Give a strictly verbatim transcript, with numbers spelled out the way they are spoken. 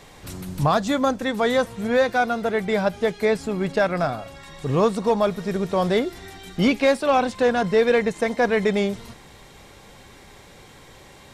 మాజీ మంత్రి వైఎస్ వివేకానందరెడ్డి హత్య కేసు విచారణ రోజుకో మలుపు తిరుగుతోంది. ఈ కేసులో అరెస్ట్ అయిన దేవిరెడ్డి శంకర్ రెడ్డిని